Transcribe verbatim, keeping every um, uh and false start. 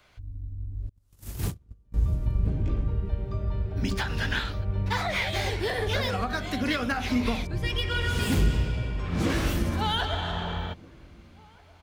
見たんだな。だから分かってくれよな、久美子。